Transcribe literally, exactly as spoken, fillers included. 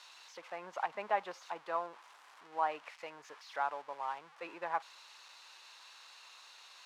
things. I think I just, I don't like things that straddle the line. They either have